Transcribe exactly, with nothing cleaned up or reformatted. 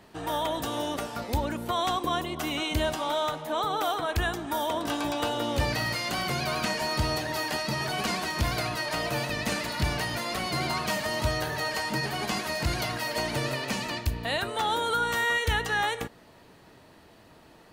Urfa Mardin'e bakarım olur. Em